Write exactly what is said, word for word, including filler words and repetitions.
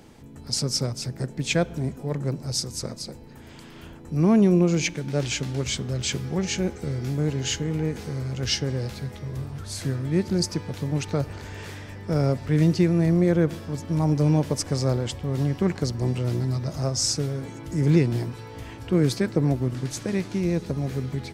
ассоциация, как печатный орган ассоциации. Но немножечко дальше, больше, дальше, больше мы решили расширять эту сферу деятельности, потому что превентивные меры нам давно подсказали, что не только с бомжами надо, а с явлением. То есть это могут быть старики, это могут быть